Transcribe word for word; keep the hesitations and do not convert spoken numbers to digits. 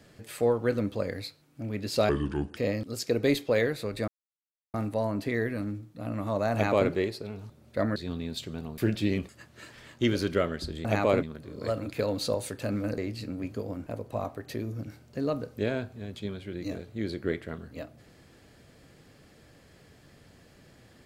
four rhythm players. And we decided, okay, let's get a bass player. So John volunteered, and I don't know how that I happened. I bought a bass, I don't know. Drummer's the only instrumental for Gene. He was a drummer, so Gene, I bought him. Like Let him kill himself for ten minutes age, and we go and have a pop or two, and they loved it. Yeah, yeah, Gene was really yeah. good. He was a great drummer. Yeah.